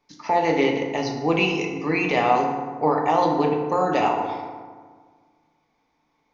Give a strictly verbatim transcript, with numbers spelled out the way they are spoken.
credited as Woody Bredell or Elwood Burdell.